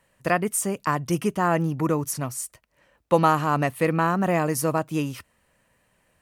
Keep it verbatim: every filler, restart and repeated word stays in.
tradici a digitální budoucnost. Pomáháme firmám realizovat jejich